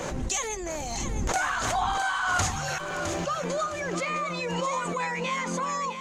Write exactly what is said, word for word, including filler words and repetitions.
Get in there! Get in there! Go blow your dad, you mullet-wearing asshole!